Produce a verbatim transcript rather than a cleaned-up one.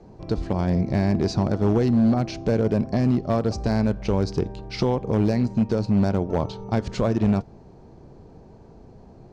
The flying ant is however way much better than any other standard joystick. Short or lengthened doesn't matter what. I've tried it enough.